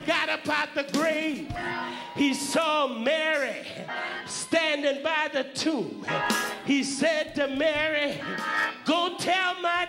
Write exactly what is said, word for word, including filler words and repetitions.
got up out the grave, he saw Mary standing by the tomb. He said to Mary, go tell my